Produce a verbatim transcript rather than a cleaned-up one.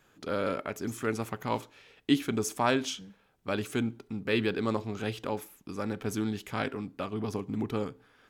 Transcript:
äh, als Influencer verkauft. Ich finde das falsch, mhm. weil ich finde, ein Baby hat immer noch ein Recht auf seine Persönlichkeit und darüber sollte eine Mutter